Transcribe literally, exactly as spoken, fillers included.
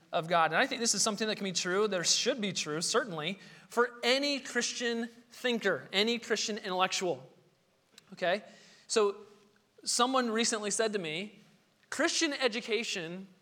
of God. And I think this is something that can be true, there should be true, certainly, for any Christian thinker, any Christian intellectual. Okay? So someone recently said to me, Christian education